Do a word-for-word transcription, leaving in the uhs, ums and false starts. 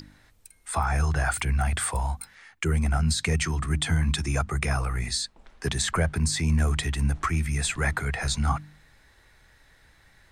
Filed after nightfall, during an unscheduled return to the upper galleries. The discrepancy noted in the previous record has not